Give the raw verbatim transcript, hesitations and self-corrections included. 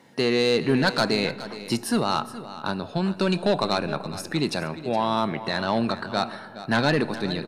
てる中で、実はあの本当に効果があるのはこのスピリチュアルのポワーンみたいな音楽が流れることによっ